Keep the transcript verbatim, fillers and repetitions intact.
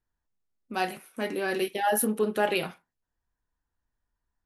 Vale, vale, vale, ya vas un punto arriba.